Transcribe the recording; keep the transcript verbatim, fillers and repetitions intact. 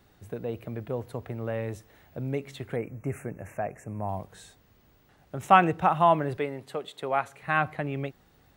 that they can be built up in layers and mixed to create different effects and marks. And finally, Pat Harmon has been in touch to ask how can you mix